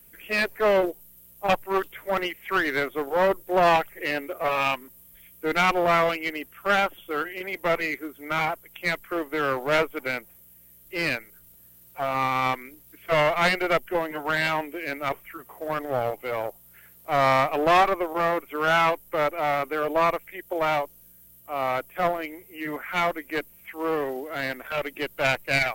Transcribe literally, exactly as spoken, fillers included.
you can't go up Route twenty-three. There's a roadblock, and um, they're not allowing any press or anybody who's not can't prove they're a resident in. Um, so I ended up going around and up through Cornwallville. Uh, a lot of the roads are out, but uh, there are a lot of people out uh, telling you how to get through and how to get back out.